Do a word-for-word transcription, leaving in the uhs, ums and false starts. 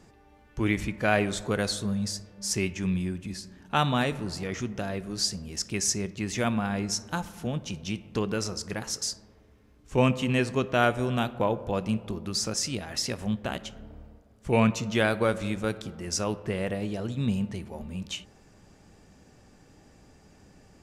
Purificai os corações, sede humildes, amai-vos e ajudai-vos sem esquecerdes jamais a fonte de todas as graças, fonte inesgotável na qual podem todos saciar-se à vontade, fonte de água viva que desaltera e alimenta igualmente.